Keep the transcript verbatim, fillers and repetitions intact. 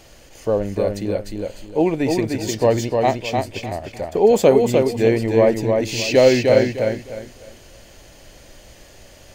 throwing dirty looks. All of these things are describing the actions of the character. So also what you need to do in your writing is show, don't, don't.